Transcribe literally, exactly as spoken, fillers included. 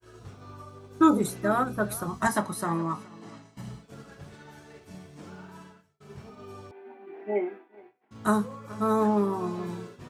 どうでした？さきさん、あさこさんは。ね、あ、あ